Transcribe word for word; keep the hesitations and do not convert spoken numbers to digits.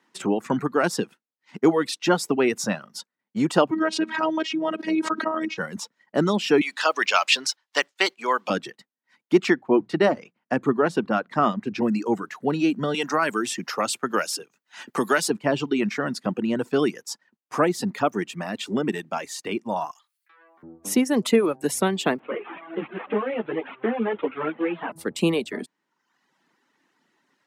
tool from Progressive. It works just the way it sounds. You tell Progressive how much you want to pay for car insurance, and they'll show you coverage options that fit your budget. Get your quote today at Progressive dot com to join the over twenty-eight million drivers who trust Progressive. Progressive Casualty Insurance Company and Affiliates. Price and coverage match limited by state law. Season two of The Sunshine Place is the story of an experimental drug rehab for teenagers.